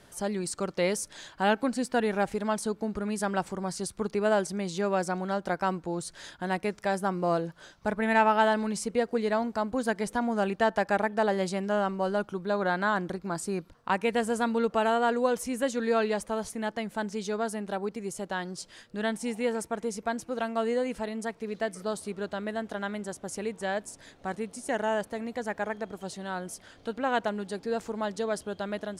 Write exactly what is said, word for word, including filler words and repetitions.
Lluís Cortés, ara el consistori reafirma el seu compromís amb la formació esportiva dels més joves amb un altre campus, en aquest cas d'handbol. Per primera vegada el municipi acollirà un campus d'aquesta modalitat a càrrec de la llegenda d'handbol del Club Blaugrana, Enric Massip. Aquest es desenvoluparà de l'u al sis de juliol i està destinat a infants i joves entre vuit i disset anys. Durant sis dies els participants podran gaudir de diferents activitats d'oci, però també d'entrenaments especialitzats, partits i xerrades tècniques a càrrec de professionals. Tot plegat amb l'objectiu de formar els joves, però també transmetre